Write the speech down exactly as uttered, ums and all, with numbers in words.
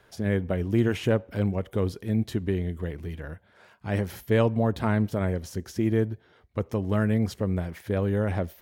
fascinated by leadership and what goes into being a great leader. I have failed more times than I have succeeded, but the learnings from that failure have